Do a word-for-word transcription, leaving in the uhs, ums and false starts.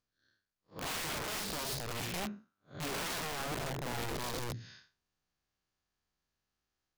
Solution